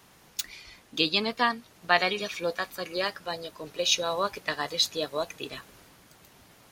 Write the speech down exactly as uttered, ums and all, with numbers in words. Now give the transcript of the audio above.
Gehienetan, baralla flotatzaileak baino konplexuagoak eta garestiagoak dira.